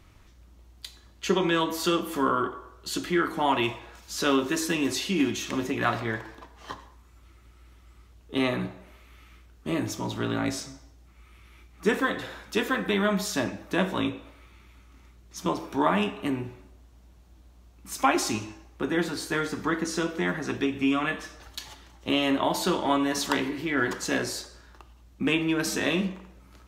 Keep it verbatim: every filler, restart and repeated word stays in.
Triple milled soap for superior quality. So this thing is huge. Let me take it out here. And man, it smells really nice. Different, different bay rum scent, definitely. It smells bright and spicy. But there's a, there's a brick of soap there, has a big D on it. And also on this right here, it says Made in U S A.